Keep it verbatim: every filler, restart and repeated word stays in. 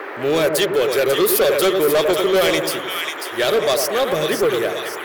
ମୁଁ ଆଜି ବଜାରରୁ ସଜ ଗୋଲାପ ଫୁଲ ଆଣିଛି। यार बास्ना भारी बढ़िया।